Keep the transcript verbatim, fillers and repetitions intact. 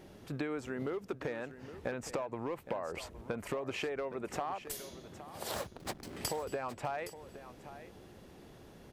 to do is remove the pin and install the roof bars. Then throw the shade over the top, pull it down tight,